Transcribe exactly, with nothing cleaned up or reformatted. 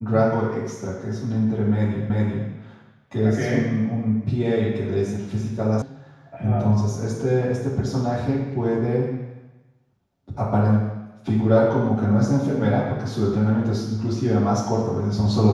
grado extra, que es un intermedio, medio, que es okay. un, un P A, que es el Physical Assistant. Entonces, este, este personaje puede figurar como que no es enfermera, porque su entrenamiento es inclusive más corto, a veces son solo